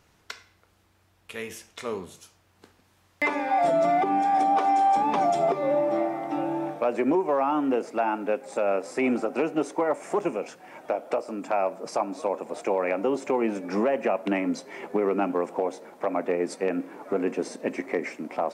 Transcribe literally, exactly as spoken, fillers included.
Case closed. As you move around this land, it uh, seems that there isn't a square foot of it that doesn't have some sort of a story. And those stories dredge up names we remember, of course, from our days in religious education class.